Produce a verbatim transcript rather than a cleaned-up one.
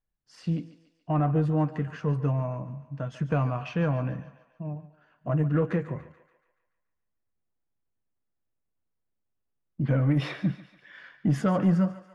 Si on a besoin de quelque chose dans, d'un supermarché, on est, on, on est bloqué, quoi. Ben oui, ils sont, ils ont,